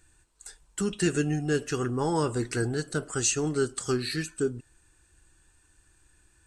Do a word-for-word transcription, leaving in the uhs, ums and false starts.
Tout est venu naturellement, avec la nette impression d'être juste bien.